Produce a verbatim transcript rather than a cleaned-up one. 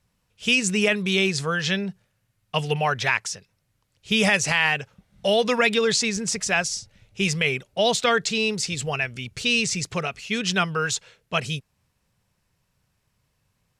He's the N B A's version of Lamar Jackson. He has had all the regular season success. He's made all-star teams. He's won M V Ps. He's put up huge numbers, but he